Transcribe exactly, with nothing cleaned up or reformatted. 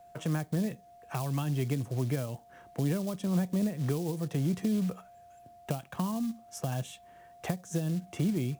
Watching Mac Minute, I'll remind you again before we go. But when you're done watching Mac Minute, go over to youtube dot com slash techzen T V